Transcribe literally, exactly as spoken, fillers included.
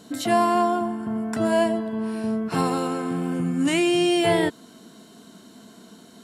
chocolate, holly and